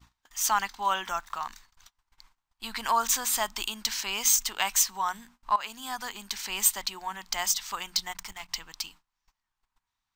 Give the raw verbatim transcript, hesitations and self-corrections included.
sonic world dot com. You can also set the interface to X one or any other interface that you want to test for internet connectivity.